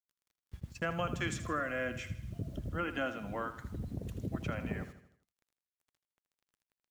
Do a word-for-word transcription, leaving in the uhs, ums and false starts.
See, I'm on too square an edge. It really doesn't work, which I knew.